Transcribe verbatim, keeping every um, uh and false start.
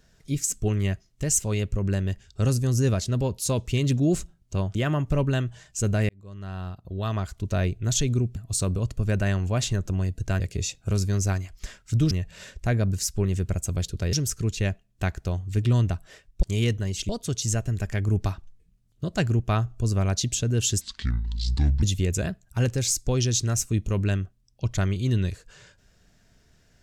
i wspólnie te swoje problemy rozwiązywać. No bo co pięć głów, to ja mam problem, zadaję go na łamach tutaj naszej grupy. Osoby odpowiadają właśnie na to moje pytanie, jakieś rozwiązanie. W dużym, tak aby wspólnie wypracować tutaj. W dużym skrócie tak to wygląda. Nie jedna, jeśli po co Ci zatem taka grupa? No ta grupa pozwala Ci przede wszystkim zdobyć wiedzę, ale też spojrzeć na swój problem oczami innych.